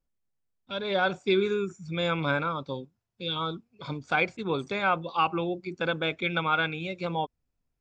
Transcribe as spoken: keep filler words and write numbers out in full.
अरे यार सिविल्स में हम है ना, तो यहाँ हम साइट्स ही बोलते हैं। अब आप लोगों की तरह बैकएंड हमारा नहीं है कि हम